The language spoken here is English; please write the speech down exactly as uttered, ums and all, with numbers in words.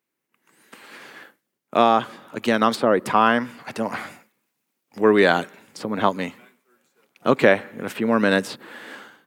Uh, again, I'm sorry, time. I don't, where are we at? Someone help me. Okay, got a few more minutes.